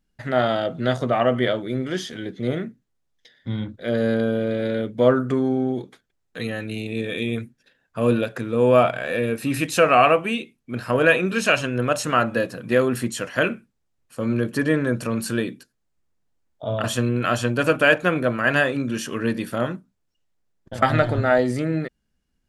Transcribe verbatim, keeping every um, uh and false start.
احنا بناخد عربي او انجليش الاتنين. امم. آه برضو يعني ايه، هقول لك اللي هو آه في فيتشر عربي بنحولها انجليش عشان نماتش مع الداتا دي، اول فيتشر حلو. فبنبتدي نترانسليت اه. عشان عشان الداتا بتاعتنا مجمعينها انجليش اوريدي، فاهم؟ فاحنا كنا تمام. عايزين